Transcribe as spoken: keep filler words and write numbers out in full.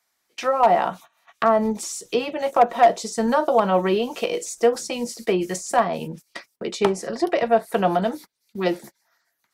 drier. And even if I purchase another one or re-ink it, it still seems to be the same, which is a little bit of a phenomenon with